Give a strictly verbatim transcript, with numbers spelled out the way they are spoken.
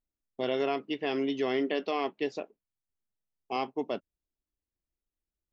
पर अगर आपकी फैमिली जॉइंट है तो आपके साथ आपको पता